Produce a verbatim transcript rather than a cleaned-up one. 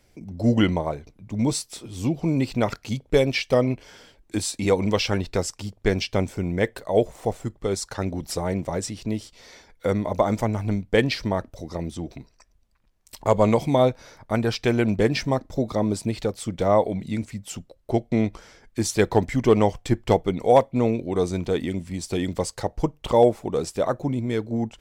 Google mal. Du musst suchen, nicht nach Geekbench dann. Ist eher unwahrscheinlich, dass Geekbench dann für einen Mac auch verfügbar ist. Kann gut sein, weiß ich nicht. Ähm, aber einfach nach einem Benchmark-Programm suchen. Aber nochmal an der Stelle, ein Benchmark-Programm ist nicht dazu da, um irgendwie zu gucken, ist der Computer noch tipptopp in Ordnung oder sind da irgendwie, ist da irgendwas kaputt drauf oder ist der Akku nicht mehr gut